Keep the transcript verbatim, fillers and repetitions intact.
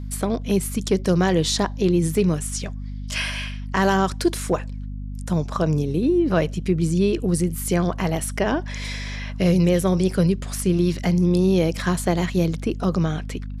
sons, ainsi que Thomas le chat et les émotions. Alors, toutefois, ton premier livre a été publié aux éditions Alaska, une maison bien connue pour ses livres animés grâce à la réalité augmentée.